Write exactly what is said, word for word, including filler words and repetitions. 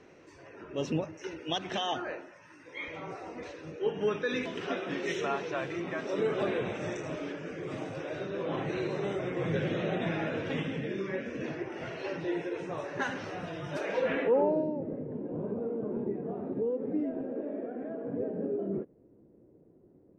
बस मत खा वो बोतल ही ओ